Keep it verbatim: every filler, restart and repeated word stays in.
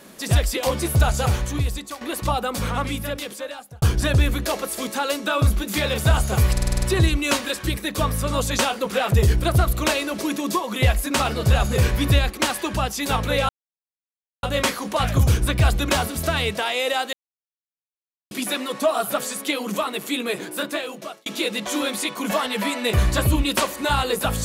Dziś jak się ojciec starza, czuję, że ciągle spadam, ambicja mnie przerasta. Żeby wykopać swój talent, dałem zbyt wiele w zastaw. Chcieli mnie ugrać piękne kłamstwo, noszę żadną prawdy. Wracam z kolejną płytą do gry jak syn marnotrawny. Widzę jak miasto patrzy na plejadę mych upadków. Za każdym razem wstaję, daję radę. Ze mną toast za wszystkie urwane filmy, za te upadki, kiedy czułem się kurwa niewinny. Czasu nie cofnę, ale zawsze